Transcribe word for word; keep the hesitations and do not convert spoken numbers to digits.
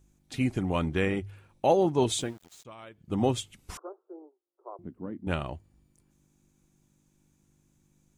teeth in one day. All of those things aside, the most pressing topic right now